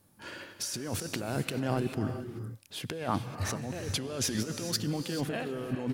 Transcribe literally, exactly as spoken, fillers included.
C'est en fait la caméra à l'épaule. Super, ça manquait, tu vois, c'est exactement ce qui manquait en fait euh, dans,